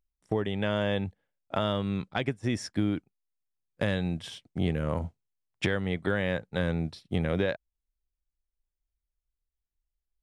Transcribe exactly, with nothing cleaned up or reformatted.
forty-nine. Um, I could see Scoot and, you know, Jeremy Grant and, you know, that